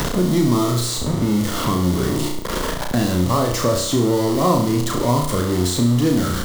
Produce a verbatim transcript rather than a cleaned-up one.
but you must be hungry, and I trust you will allow me to offer you some dinner.